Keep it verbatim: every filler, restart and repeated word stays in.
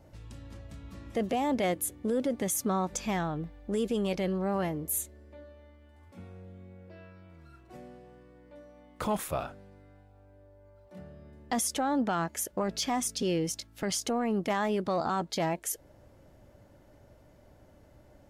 The bandits looted the small town, leaving it in ruins. Coffer. A strong box or chest used for storing valuable objects